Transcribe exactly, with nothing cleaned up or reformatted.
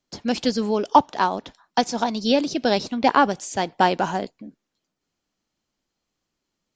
möchte sowohl Opt-out als auch eine jährliche Berechnung der Arbeitszeit beibehalten.